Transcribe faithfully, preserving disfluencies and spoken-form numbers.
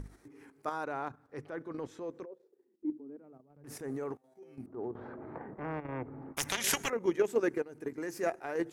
para estar con nosotros y poder alabar al Señor juntos. Estoy súper orgulloso de que nuestra iglesia ha hecho